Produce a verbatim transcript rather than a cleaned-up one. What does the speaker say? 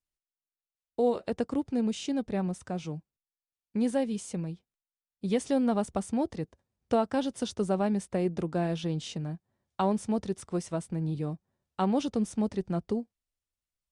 О, это крупный мужчина, прямо скажу. Независимый. Если он на вас посмотрит, то окажется, что за вами стоит другая женщина, а он смотрит сквозь вас на нее, а может он смотрит на ту,